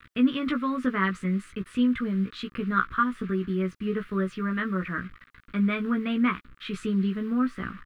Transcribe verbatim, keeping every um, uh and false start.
In the intervals of absence, it seemed to him that she could not possibly be as beautiful as he remembered her, and then when they met, she seemed even more so.